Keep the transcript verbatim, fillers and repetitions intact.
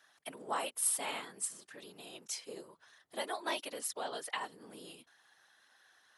And White Sands is a pretty name too, but I don't like it as well as Avonlea.